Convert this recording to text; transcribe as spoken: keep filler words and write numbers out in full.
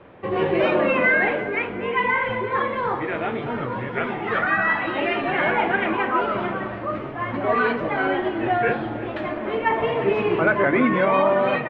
Mira, Dami, Dami, mira. Hola, cariño.